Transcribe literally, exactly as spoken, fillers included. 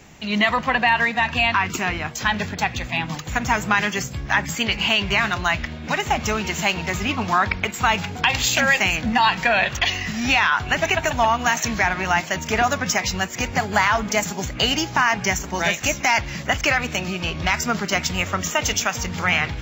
You never put a battery back in? I tell you. Time to protect your family. Sometimes mine are just, I've seen it hang down. I'm like, what is that doing just hanging? Does it even work? It's like, I'm sure insane. It's not good. Yeah, let's get the long-lasting battery life. Let's get all the protection. Let's get the loud decibels, eighty-five decibels. Right. Let's get that. Let's get everything you need. Maximum protection here from such a trusted brand.